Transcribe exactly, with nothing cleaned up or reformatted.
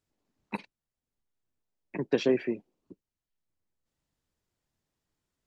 انت شايف ايه؟